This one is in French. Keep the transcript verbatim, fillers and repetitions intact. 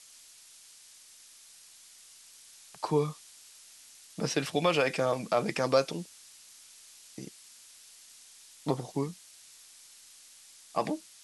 Quoi? Bah, c'est le fromage avec un, avec un bâton. Et- Bah, pourquoi? Ah bon?